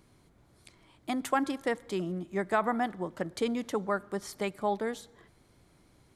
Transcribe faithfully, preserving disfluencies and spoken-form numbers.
In twenty fifteen, your government will continue to work with stakeholders